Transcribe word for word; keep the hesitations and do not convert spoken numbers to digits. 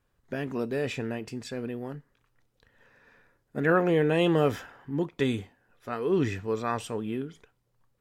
Bangladesh in nineteen seventy-one. An earlier name of Mukti Fauj was also used.